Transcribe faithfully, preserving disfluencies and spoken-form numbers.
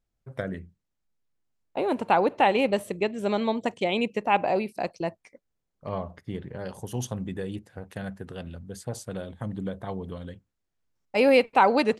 عليه. ايوه انت اتعودت عليه، بس بجد زمان مامتك يا عيني بتتعب قوي في اكلك. اه كثير، آه، خصوصا بدايتها كانت تتغلب، بس هسه لا الحمد لله تعودوا علي. ايوه هي اتعودت،